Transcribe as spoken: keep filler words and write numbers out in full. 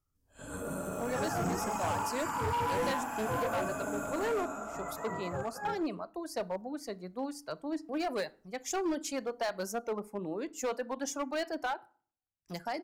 Уяви собі ситуацію, і теж приділяти таку хвилину, щоб в спокійному стані матуся, бабуся, дідусь, татусь. Уяви, якщо вночі до тебе зателефонують, що ти будеш робити, так? Нехай